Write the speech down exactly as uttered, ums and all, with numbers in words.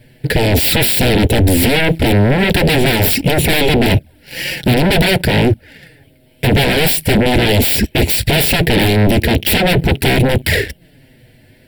că Iisus s-a arătat viu prin multe dovezi infailibile. În limba greacă, este o expresie care indică cel mai puternic